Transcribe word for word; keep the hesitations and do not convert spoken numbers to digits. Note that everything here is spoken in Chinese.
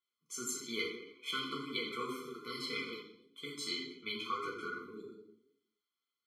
字子业，山东兖州府单县人，军籍，明朝政治人物。